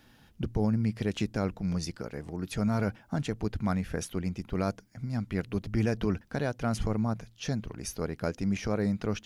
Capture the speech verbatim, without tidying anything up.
După un mic recital cu muzică revoluționară, a început manifestul intitulat Mi-am pierdut biletul, care a transformat centrul istoric al Timișoarei într-o